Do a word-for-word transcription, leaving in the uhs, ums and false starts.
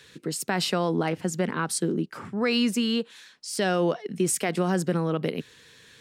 super special. Life has been absolutely crazy. So the schedule has been a little bit